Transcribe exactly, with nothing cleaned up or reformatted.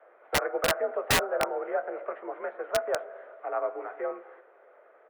La recuperación total de la movilidad en los próximos meses, gracias a la vacunación